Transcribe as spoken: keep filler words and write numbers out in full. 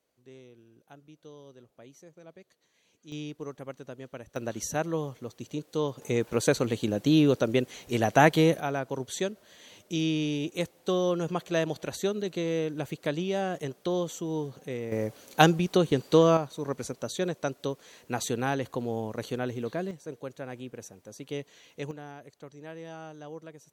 del ámbito de los países de la P E C y por otra parte también para estandarizar los, los distintos eh, procesos legislativos, también el ataque a la corrupción. Y esto no es más que la demostración de que la Fiscalía en todos sus eh, ámbitos y en todas sus representaciones, tanto nacionales como regionales y locales, se encuentran aquí presentes. Así que es una extraordinaria labor la que se está